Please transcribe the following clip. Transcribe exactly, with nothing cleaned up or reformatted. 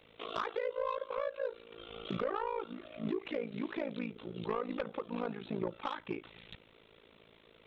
I gave you all them hundreds. Girl, you can't, you can't be, girl, you better put them hundreds in your pocket.